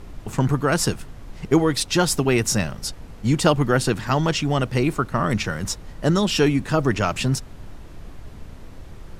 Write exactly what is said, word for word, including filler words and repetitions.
from Progressive. It works just the way it sounds. You tell Progressive how much you want to pay for car insurance, and they'll show you coverage options